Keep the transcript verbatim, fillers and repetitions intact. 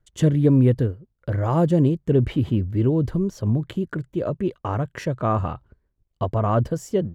आश्चर्यं यत् राजनेतृभिः विरोधं सम्मुखीकृत्य अपि आरक्षकाः अपराधस्य